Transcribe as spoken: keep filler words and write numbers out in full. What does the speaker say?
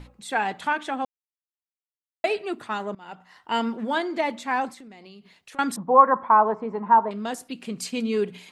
uh, talk show host. Great new column up, um, One Dead Child Too Many, Trump's border policies and how they must be continued